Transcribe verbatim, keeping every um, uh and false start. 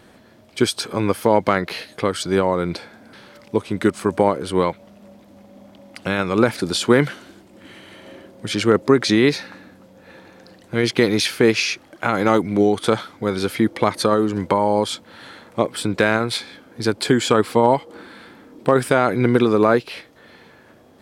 just on the far bank close to the island, looking good for a bite as well. And the left of the swim, which is where Briggsy is. Now he's getting his fish out in open water where there's a few plateaus and bars, ups and downs. He's had two so far, both out in the middle of the lake.